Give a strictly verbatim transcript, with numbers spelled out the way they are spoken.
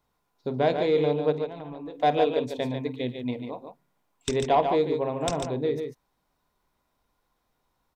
So back வியூவில் வந்து பார்த்தீங்கன்னா நம்ம வந்து பேரலல் கன்ஸ்ட்ரெயின்ட் வந்து கிரியேட் பண்ணியிருக்கோம். இது டாப் வியூக்கு போனோம்னா நமக்கு வந்து